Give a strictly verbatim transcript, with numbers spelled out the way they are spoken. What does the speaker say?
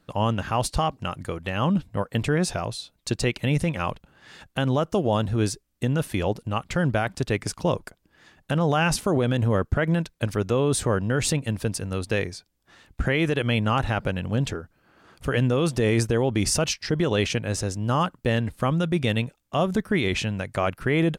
on the housetop not go down, nor enter his house, to take anything out, and let the one who is in the field not turn back to take his cloak. And alas for women who are pregnant, and for those who are nursing infants in those days. Pray that it may not happen in winter. For in those days there will be such tribulation as has not been from the beginning of the creation that God created